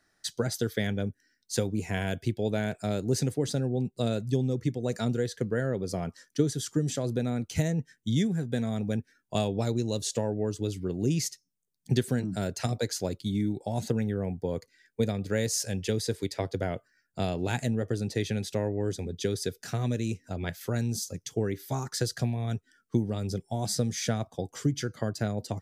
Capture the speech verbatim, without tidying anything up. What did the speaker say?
express their fandom. So we had people that uh, listen to Force Center. Will uh, you'll know people like Andres Cabrera was on. Joseph Scrimshaw's been on. Ken, you have been on when uh, Why We Love Star Wars was released. Different uh, topics like you authoring your own book. With Andres and Joseph, we talked about uh, Latin representation in Star Wars, and with Joseph, comedy. Uh, my friends like Tori Fox has come on, who runs an awesome shop called Creature Cartel, talking